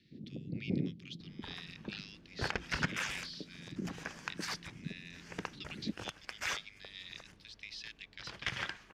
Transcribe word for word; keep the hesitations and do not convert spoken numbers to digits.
το μήνυμα προς τον λαό της Συρίας έτσι στην, στο πραξικόπημα που έγινε στις έντεκα Σεπτεμβρίου.